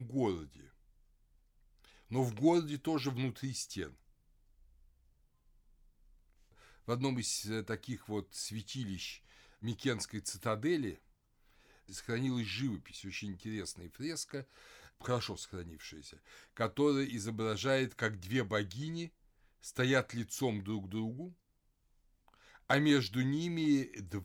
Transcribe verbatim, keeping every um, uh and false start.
городе, но в городе тоже внутри стен. В одном из таких вот святилищ Микенской цитадели сохранилась живопись, очень интересная фреска, хорошо сохранившаяся, которая изображает, как две богини стоят лицом друг к другу, а между ними